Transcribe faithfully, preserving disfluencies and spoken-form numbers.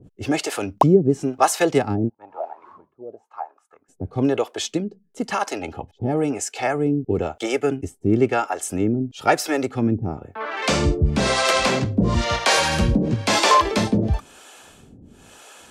Ich möchte von dir wissen, was fällt dir ein, wenn du an eine Kultur des Teilens denkst? Da kommen dir doch bestimmt Zitate in den Kopf. Sharing is caring oder geben ist seliger als nehmen. Schreib's mir in die Kommentare.